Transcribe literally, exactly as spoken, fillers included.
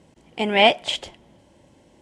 enriched,